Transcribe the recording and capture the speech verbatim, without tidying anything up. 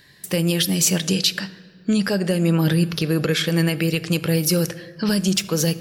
Ты нежное сердечко никогда мимо рыбки, выброшенной на берег, не пройдет, водичку закинет.